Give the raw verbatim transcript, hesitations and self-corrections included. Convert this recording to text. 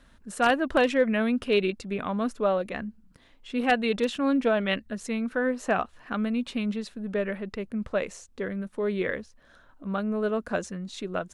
Besides the pleasure of knowing Katie to be almost well again, she had the additional enjoyment of seeing for herself how many changes for the better had taken place during the four years among the little cousins she loved